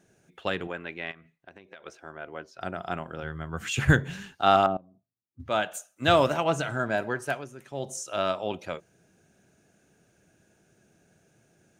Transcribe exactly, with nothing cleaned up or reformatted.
play to win the game. I think that was Herm Edwards. I don't I don't really remember for sure. Um, but no, that wasn't Herm Edwards. That was the Colts' uh, old coach.